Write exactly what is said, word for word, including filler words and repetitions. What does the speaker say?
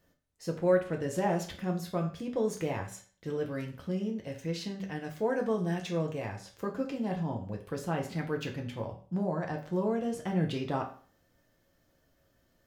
Support for the Zest comes from Peoples Gas, delivering clean, efficient, and affordable natural gas for cooking at home with precise temperature control. More at floridas energy dot com.